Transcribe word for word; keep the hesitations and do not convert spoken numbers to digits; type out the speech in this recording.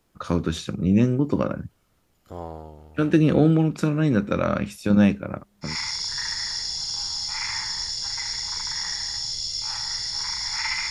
買うとしてもにねんごとかだね。あ基本的に大物釣らないんだったら必要ないから。